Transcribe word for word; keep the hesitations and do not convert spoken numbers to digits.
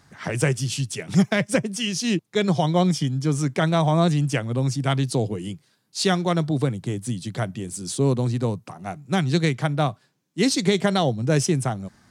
还在继续讲，还在继续跟黄光芹，就是刚刚黄光芹讲的东西，他去做回应。相关的部分你可以自己去看电视，所有东西都有档案，那你就可以看到，也许可以看到我们在现场